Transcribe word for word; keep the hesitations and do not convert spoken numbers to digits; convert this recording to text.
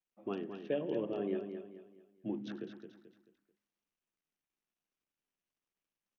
mei in fel oranje mûtske.